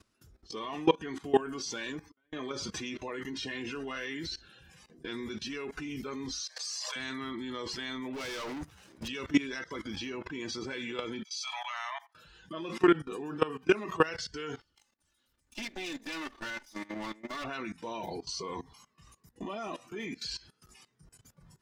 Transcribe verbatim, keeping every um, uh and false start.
So I'm looking forward to the same thing, unless the Tea Party can change their ways, and the G O P doesn't stand, you know, stand in the way of them. G O P acts like the G O P and says, hey, you guys need to settle down. And I look for the, for the Democrats to keep being Democrats and not have any balls. So, I'm out. Peace.